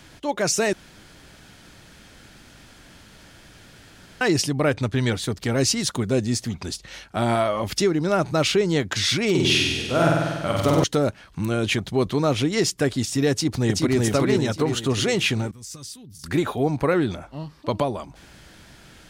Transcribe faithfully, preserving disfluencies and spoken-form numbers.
Что касается... А если брать, например, все-таки российскую, да, действительность, а, в те времена отношение к женщине, да, потому что, значит, вот у нас же есть такие стереотипные Типные представления о том, что женщина — это сосуд с грехом, правильно, пополам.